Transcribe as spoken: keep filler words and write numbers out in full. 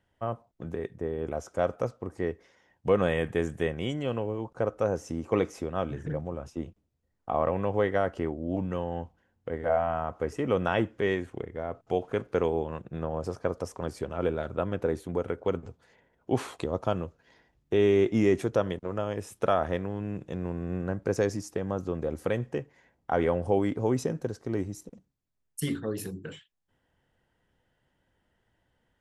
de, de las cartas porque, bueno, eh, desde niño no juego cartas así coleccionables, digámoslo así. Ahora uno juega que uno, juega, pues sí, los naipes, juega póker, pero no esas cartas coleccionables. La verdad me traíste un buen recuerdo. Uf, qué bacano. Eh, y de hecho también una vez trabajé en un, en una empresa de sistemas donde al frente había un hobby, hobby center, ¿es que le dijiste? Sí, Hobby Center.